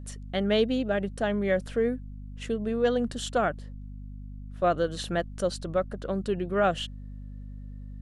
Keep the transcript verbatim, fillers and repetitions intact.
and maybe by the time we are through, she'll be willing to start. Father De Smet tossed the bucket onto the grass.